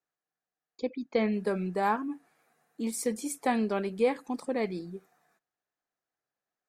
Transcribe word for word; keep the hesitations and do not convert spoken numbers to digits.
Capitaine d'hommes d'armes, il se distingue dans les guerres contre la Ligue.